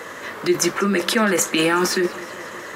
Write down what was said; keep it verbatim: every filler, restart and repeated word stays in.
de diplômes et qui ont l'expérience